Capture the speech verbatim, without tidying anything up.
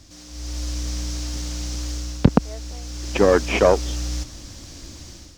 George Schultz.